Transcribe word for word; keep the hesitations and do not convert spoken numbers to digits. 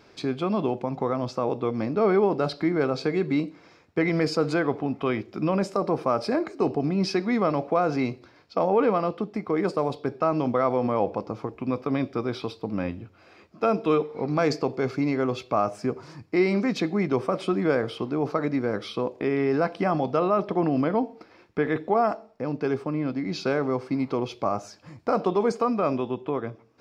Il giorno dopo ancora non stavo dormendo, avevo da scrivere la serie B per il messaggero punto it, non è stato facile, anche dopo mi inseguivano quasi, insomma volevano a tutti, io stavo aspettando un bravo omeopata, fortunatamente adesso sto meglio. Intanto ormai sto per finire lo spazio e invece Guido faccio diverso, devo fare diverso e la chiamo dall'altro numero perché qua è un telefonino di riserva e ho finito lo spazio. Intanto dove sta andando, dottore?